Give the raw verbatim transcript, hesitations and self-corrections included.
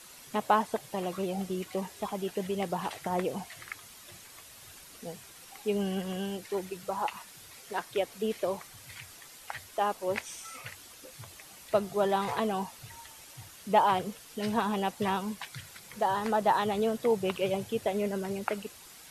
napasok talaga yan dito. Saka dito binabaha tayo. Yan. Yung tubig baha naakyat dito. Tapos pag walang ano daan, nanghahanap ng daan, madaanan yung tubig. Ayan, kita nyo naman yung tagit